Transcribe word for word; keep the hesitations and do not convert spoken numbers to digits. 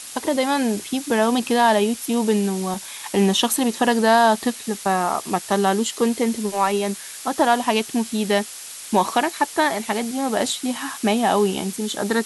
فاكرة دايما في برامج كده على يوتيوب انه ان الشخص اللي بيتفرج ده طفل فما تطلعلوش كونتنت معين او تطلعله حاجات مفيدة. مؤخرا حتى الحاجات دي ما بقاش ليها حماية قوي، يعني انت مش قادرة